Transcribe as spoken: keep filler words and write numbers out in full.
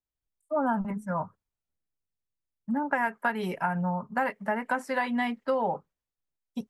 そうなんですよ。なんかやっぱり、あの、誰、誰かしらいないと、い